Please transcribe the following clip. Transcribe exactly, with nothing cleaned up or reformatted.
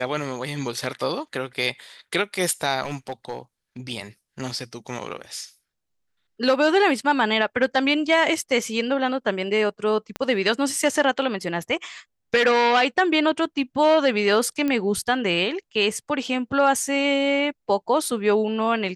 bueno, me voy a embolsar todo, creo que, creo que está un poco bien. No sé tú cómo lo ves. Lo veo de la misma manera, pero también ya, este, siguiendo hablando también de otro tipo de videos, no sé si hace rato lo mencionaste, pero hay también otro tipo de videos que me gustan de él, que es, por ejemplo, hace poco subió uno en el